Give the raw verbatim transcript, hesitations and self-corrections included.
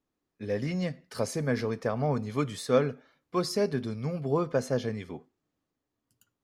La ligne, tracée majoritairement au niveau du sol, possède de nombreux passages à niveau.